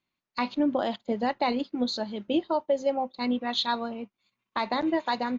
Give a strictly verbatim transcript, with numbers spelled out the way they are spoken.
اکنون با اقتدار در یک مصاحبه حافظه مبتنی بر شواهد قدم به قدم